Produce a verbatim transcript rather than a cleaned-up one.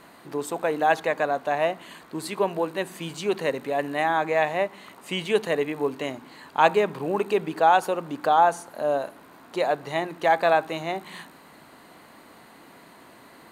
दोषों का इलाज क्या कहलाता है, तो उसी को हम बोलते हैं फिजियोथेरेपी। आज नया आ गया है, फिजियोथेरेपी बोलते हैं। आगे भ्रूण के विकास और विकास के अध्ययन क्या कहलाते हैं,